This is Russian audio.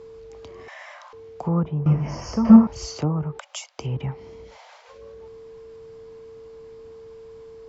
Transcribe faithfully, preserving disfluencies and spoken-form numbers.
Корень сто сорок четыре.